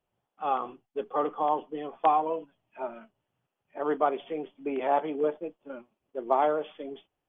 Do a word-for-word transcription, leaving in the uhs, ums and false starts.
um, the protocols being followed. Uh, everybody seems to be happy with it. Uh, the virus seems